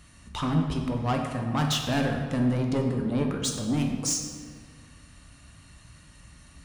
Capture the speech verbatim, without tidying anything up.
Pond people like them much better than they did their neighbors, the minks.